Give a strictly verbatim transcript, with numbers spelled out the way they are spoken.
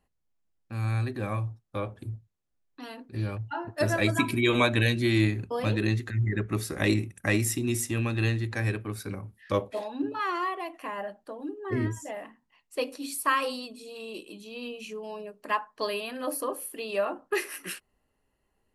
Ah, legal. Top. É. Legal. Ó, eu Então, já aí vou se dar. cria uma grande, uma Oi? grande carreira profissional. Aí, aí se inicia uma grande carreira profissional. Top. Tomara, cara, É isso. tomara. Você quis sair de, de junho para pleno, eu sofri, ó.